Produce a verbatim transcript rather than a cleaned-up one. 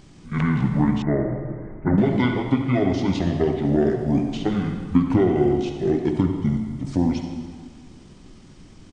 It is a great song. And one thing, I think you ought to say something about Gerard Brooks, because uh, I think the, the first